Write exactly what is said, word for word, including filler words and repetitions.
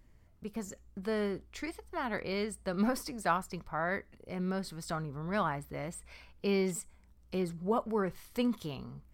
Because the truth of the matter is, the most exhausting part, and most of us don't even realize this, is is what we're thinking